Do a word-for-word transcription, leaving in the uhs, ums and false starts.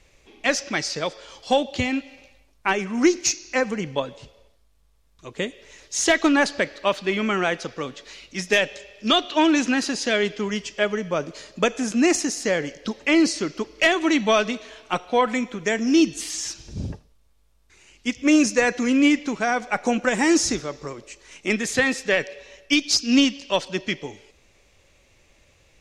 ask myself, how can I reach everybody? Okay? Second aspect of the human rights approach is that not only is necessary to reach everybody, but it's necessary to answer to everybody according to their needs. It means that we need to have a comprehensive approach in the sense that each need of the people